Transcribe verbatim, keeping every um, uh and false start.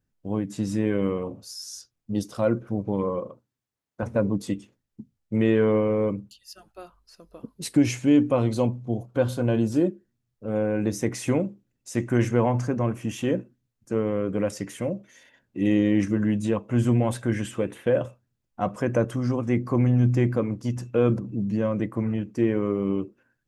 On va utiliser euh, s- Mistral pour euh, faire ta boutique. Mais euh, Ok, sympa, sympa. ce que je fais, par exemple, pour personnaliser euh, les sections, c'est que je vais rentrer dans le fichier de, de la section et je vais lui dire plus ou moins ce que je souhaite faire. Après, tu as toujours des communautés comme GitHub ou bien des communautés euh,